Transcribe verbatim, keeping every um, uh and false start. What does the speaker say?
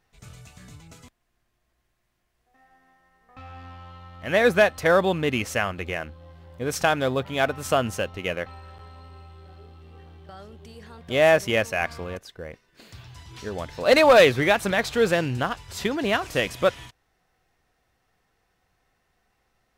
And there's that terrible MIDI sound again. And this time they're looking out at the sunset together. Yes, yes, Axel, that's great. You're wonderful. Anyways, we got some extras and not too many outtakes, but...